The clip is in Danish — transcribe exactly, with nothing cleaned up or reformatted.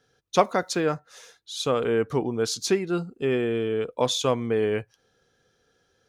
topkarakterer så, øh, på universitetet, øh, og som, øh,